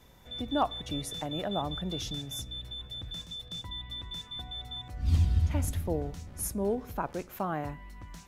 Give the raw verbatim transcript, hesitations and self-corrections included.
did not produce any alarm conditions. Test four. Small fabric fire.